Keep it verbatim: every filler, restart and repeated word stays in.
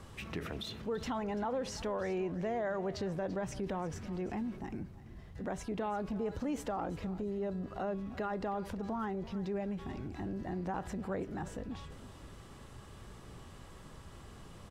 difference. We're telling another story there, which is that rescue dogs can do anything. A rescue dog can be a police dog, can be a, a guide dog for the blind, can do anything, and, and that's a great message.